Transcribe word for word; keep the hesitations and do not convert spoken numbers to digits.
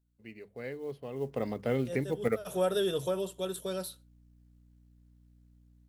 videojuegos o algo para matar el ¿Qué te tiempo, pero gusta jugar de videojuegos? ¿Cuáles juegas?